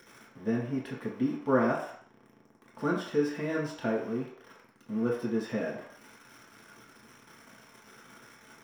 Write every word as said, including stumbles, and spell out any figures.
Then he took a deep breath, clenched his hands tightly, and lifted his head.